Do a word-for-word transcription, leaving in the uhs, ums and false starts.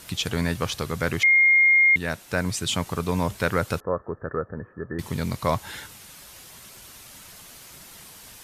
kicserélni egy vastagabb erős. Ugye természetesen akkor a donor területen, tarkó területen is ugye vékonyodnak a